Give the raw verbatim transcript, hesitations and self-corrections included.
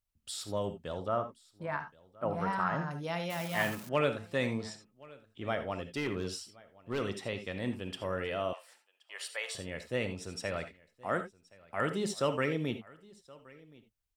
slow buildup yeah. over yeah. time. Yeah, yeah, yeah. And one of the things you might want to do is really take an inventory of your space and your things and say, like, are are these still bringing me